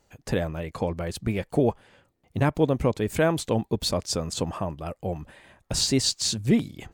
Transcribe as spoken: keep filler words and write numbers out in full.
tränare i Karlbergs B K. I den här podden pratar vi främst om uppsatsen som handlar om Assists V,